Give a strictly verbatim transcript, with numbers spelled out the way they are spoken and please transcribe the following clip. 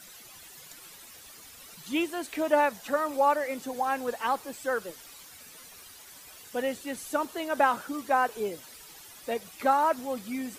Jesus could have turned water into wine without the servant. But it's just something about who God is. That God will use